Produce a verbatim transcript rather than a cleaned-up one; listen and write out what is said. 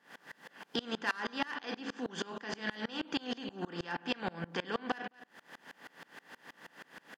In Italia è diffuso occasionalmente in Liguria, Piemonte, Lombardia